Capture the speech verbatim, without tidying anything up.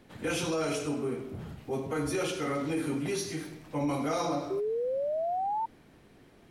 Я желаю, чтобы вот поддержка родных и близких помогала.